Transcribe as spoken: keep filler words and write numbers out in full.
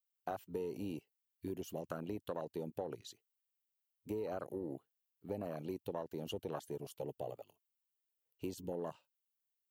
F B I, Yhdysvaltain liittovaltion poliisi. G R U, Venäjän liittovaltion sotilastiedustelupalvelu. Hizbollah,